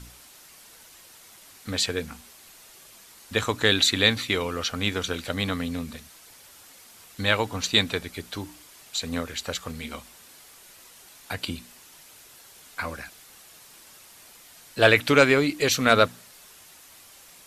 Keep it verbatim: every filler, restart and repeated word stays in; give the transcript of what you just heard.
Me sereno. Dejo que el silencio o los sonidos del camino me inunden. Me hago consciente de que tú, Señor, estás conmigo. Aquí. Ahora. La lectura de hoy es una adaptación.